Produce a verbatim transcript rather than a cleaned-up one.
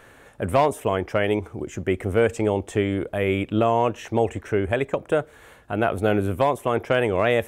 advanced flying training, which would be converting onto a large multi-crew helicopter, and that was known as advanced flying training, or A F